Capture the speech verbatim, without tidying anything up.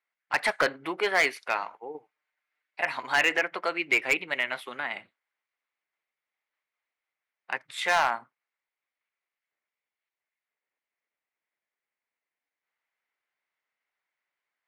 अच्छा, कद्दू के साइज का हो। यार हमारे इधर तो कभी देखा ही नहीं मैंने, ना सुना है। अच्छा।